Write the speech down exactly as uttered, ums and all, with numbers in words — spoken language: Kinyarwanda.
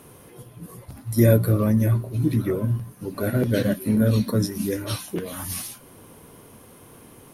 byagabanya ku buryo bugaragara ingaruka zigera ku bantu